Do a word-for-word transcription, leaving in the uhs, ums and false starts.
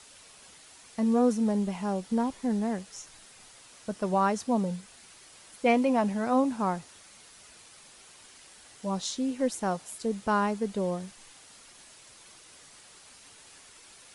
And Rosamond beheld not her nurse, but the wise woman, standing on her own hearth, while she herself stood by the door.